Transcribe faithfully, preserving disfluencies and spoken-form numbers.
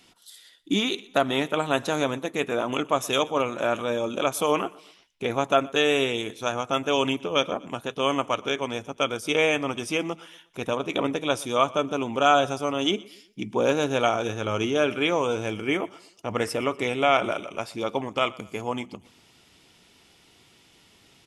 Y también están las lanchas, obviamente, que te dan el paseo por el- alrededor de la zona, que es bastante, o sea, es bastante bonito, ¿verdad? Más que todo en la parte de cuando ya está atardeciendo, anocheciendo, que está prácticamente que la ciudad bastante alumbrada, esa zona allí, y puedes desde la, desde la orilla del río o desde el río apreciar lo que es la, la, la la ciudad como tal, pues que es bonito.